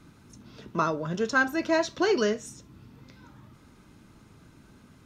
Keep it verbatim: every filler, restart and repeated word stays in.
my one hundred Times the Cash playlist,